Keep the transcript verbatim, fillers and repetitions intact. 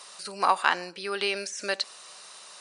Konsum auch an Bio-Lebensmitteln.